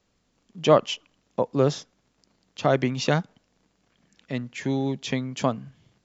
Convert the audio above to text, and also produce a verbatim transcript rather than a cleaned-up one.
George Oehlers Cai Bixia and Chew Kheng Chuan